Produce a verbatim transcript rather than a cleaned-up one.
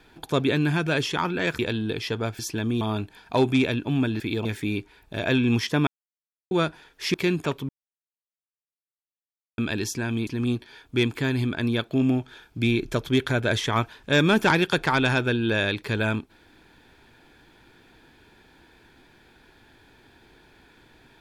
بأن هذا الشعار لا يقي الشباب الإسلامي أو بالأمة اللي في إيران في المجتمع، هو شكل تطبيق الإسلامي المسلمين بإمكانهم أن يقوموا بتطبيق هذا الشعار. ما تعليقك على هذا الكلام؟